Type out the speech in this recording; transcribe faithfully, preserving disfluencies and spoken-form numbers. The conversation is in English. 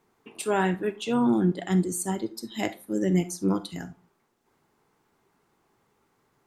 The driver yawned and decided to head for the next motel.